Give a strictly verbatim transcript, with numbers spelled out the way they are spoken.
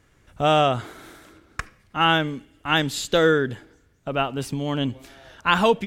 Uh, I'm I'm stirred about this morning. I hope